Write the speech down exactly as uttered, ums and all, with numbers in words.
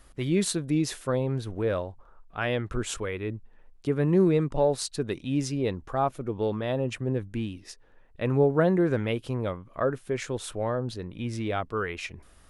The use of these frames will, I am persuaded, give a new impulse to the easy and profitable management of bees, and will render the making of artificial swarms an easy operation.